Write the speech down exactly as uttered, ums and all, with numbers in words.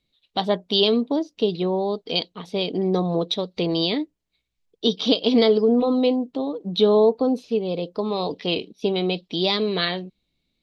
pasatiempos que yo eh, hace no mucho tenía y que en algún momento yo consideré como que si me metía más